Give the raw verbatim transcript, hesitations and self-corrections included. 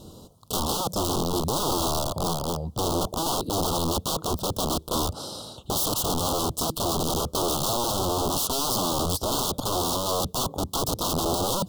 Et en fait, les gars, on peut le coup, il y avait une époque, en fait, avec les chercheurs génétiques qui développaient vraiment les choses, justement, après une époque où tout était ignoré.